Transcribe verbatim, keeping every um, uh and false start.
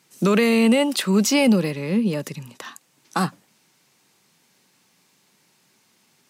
노래는 조지의 노래를 이어드립니다. 아,